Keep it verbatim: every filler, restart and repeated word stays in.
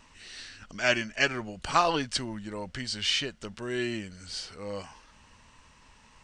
I'm adding editable poly to, you know, a piece of shit debris, and uh,